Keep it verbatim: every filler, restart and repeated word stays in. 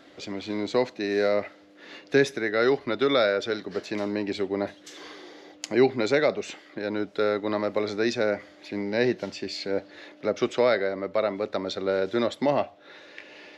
Lasime siin softi ja testeriga juhtmed üle ja selgub, et siin on mingisugune juhtme segadus. Ja nüüd, kuna me pole seda ise siin ehitanud, siis läheb sutsu aega ja me parem võtame selle dünost maha.